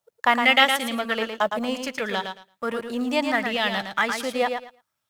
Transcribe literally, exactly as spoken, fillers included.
കന്നഡ സിനിമകളിൽ അഭിനയിച്ചിട്ടുള്ള ഒരു ഇന്ത്യൻ നടിയാണ് ഐശ്വര്യ